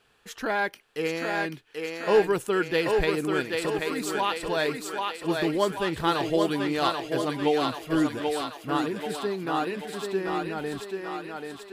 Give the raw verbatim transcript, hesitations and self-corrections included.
track and, and over a third day's and pay and winning. So the free slot play was the one thing kind of holding me up as I'm going through this. Not interesting, not interesting, not interesting, not interesting.